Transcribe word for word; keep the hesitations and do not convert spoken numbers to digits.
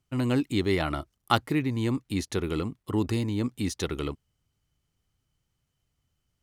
ഉദാഹരണങ്ങൾ ഇവയാണ് acridinium ഈസ്റ്ററുകളും ruthenium ഈസ്റ്ററുകളും.